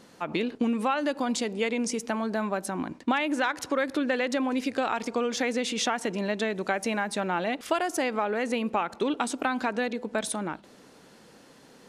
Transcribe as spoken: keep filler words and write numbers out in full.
un val de concedieri în sistemul de învățământ. Mai exact, proiectul de lege modifică articolul șaizeci și șase din Legea Educației Naționale, fără să evalueze impactul asupra încadrării cu personal.